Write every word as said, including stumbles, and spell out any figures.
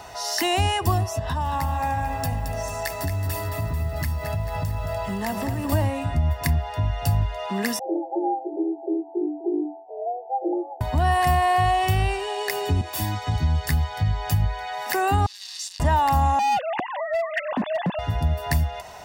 She was heartless in every way. I'm losing way through stars.